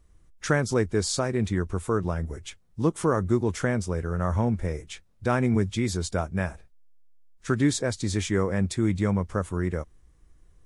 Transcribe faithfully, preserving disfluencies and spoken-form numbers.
Translate this site into your preferred language. Look for our Google Translator in our homepage, dining with jesus dot net. Traduce este sitio en tu idioma preferido.